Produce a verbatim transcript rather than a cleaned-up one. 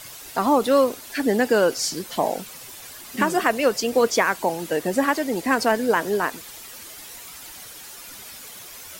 然后我就看着那个石头，它是还没有经过加工的，嗯、可是它就是你看得出来是蓝蓝。